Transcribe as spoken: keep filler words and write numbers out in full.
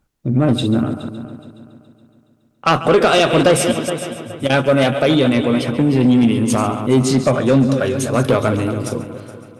マイじゅうなな。あ、これか。いや、これ大好き。いや、これやっぱいいよね。この ひゃくにじゅうにミリ のさ、エイチディー パワーよんとかいうさ、わけわかんない要素。